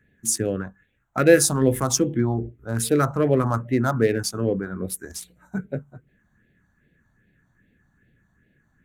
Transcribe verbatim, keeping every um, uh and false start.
Adesso non lo faccio più, ehm, se la trovo la mattina bene, se no va bene lo stesso.